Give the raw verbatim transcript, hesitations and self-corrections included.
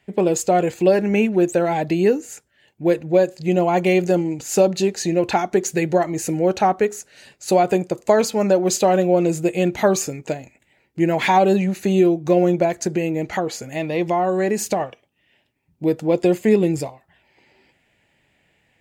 People have started flooding me with their ideas. What, what, you know, I gave them subjects, you know, topics. They brought me some more topics. So I think the first one that we're starting on is the in-person thing. You know, how do you feel going back to being in person? And they've already started with what their feelings are.